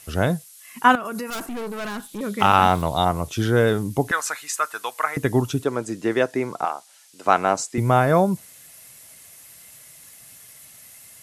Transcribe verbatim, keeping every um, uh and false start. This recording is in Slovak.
že? Áno, od deviateho do dvanásteho Áno, áno. Čiže pokiaľ sa chystáte do Prahy, tak určite medzi deviatym a dvanástym májom.